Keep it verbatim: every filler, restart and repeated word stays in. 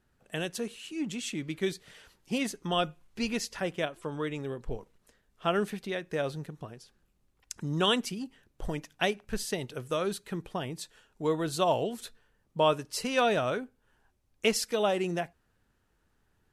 And it's a huge issue because here's my biggest takeout from reading the report. one hundred fifty-eight thousand complaints. ninety point eight percent of those complaints were resolved by the T I O escalating that.